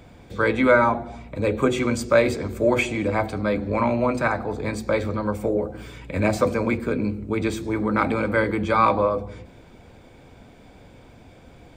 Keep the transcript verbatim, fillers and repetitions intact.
spread you out, and they put you in space and force you to have to make one-on-one tackles in space with number four. And that's something we couldn't, we just, we were not doing a very good job of.